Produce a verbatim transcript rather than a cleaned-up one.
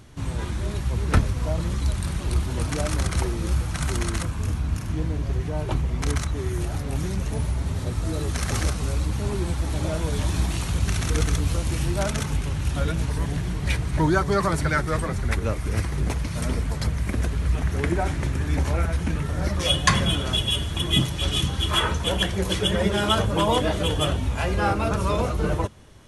Viene a entregar en este momento aquí a la Secretaría General del Estado y hemos acompañado de representantes legales. Adelante, por favor. Cuidado, cuidado con la escalera, cuidado con la escalera. Cuidado, cuidado. Ahí nada más, por favor. Ahí nada más, por favor.